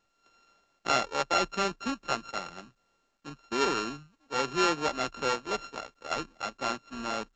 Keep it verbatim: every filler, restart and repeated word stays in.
Uh, well, if I can't keep one from them, in theory, well, here's what my curve looks like, right? I've gone from my